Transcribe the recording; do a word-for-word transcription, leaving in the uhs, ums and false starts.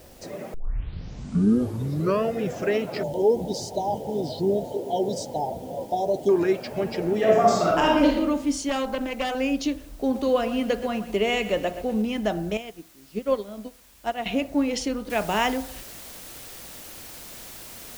Não enfrente obstáculos junto ao Estado, para que o leite continue avançando. A abertura oficial da Mega Leite contou ainda com a entrega da Comenda Mérito Girolando para reconhecer o trabalho